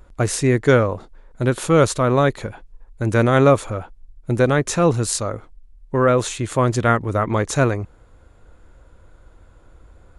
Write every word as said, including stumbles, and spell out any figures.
I see a girl, and at first I like her, and then I love her, and then I tell her so, or else she finds it out without my telling.